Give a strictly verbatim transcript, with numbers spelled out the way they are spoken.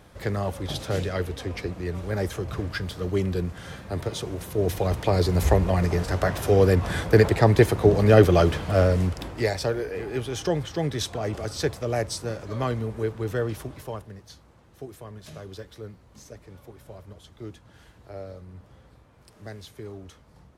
Carnarvon, we just turned it over too cheaply, and when they threw caution to the wind and, and put sort of four or five players in the front line against our back four, then then it became difficult on the overload. Um, yeah, so it, it was a strong strong display, but I said to the lads that at the moment we're, we're very forty-five minutes. forty-five minutes today was excellent, second forty-five not so good. Um, Mansfield